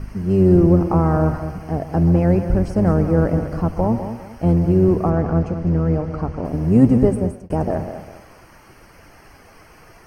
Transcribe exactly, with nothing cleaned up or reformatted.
you are a, a married person or you're in a couple and you are an entrepreneurial couple and you do business together,